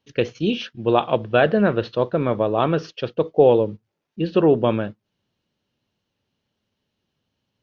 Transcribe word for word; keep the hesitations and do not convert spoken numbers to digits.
Київська Січ була обведена високими валами з частоколом і зрубами.